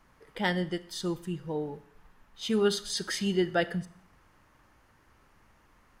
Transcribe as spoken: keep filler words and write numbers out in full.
candidate Sophie Ho. She was succeeded by